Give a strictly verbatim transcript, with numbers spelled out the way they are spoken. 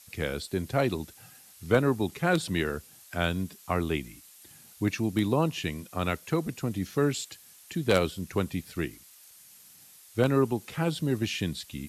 podcast entitled Venerable Casimir and Our Lady, which will be launching on October twenty-first, two thousand twenty-three. Venerable Casimir Wyszynski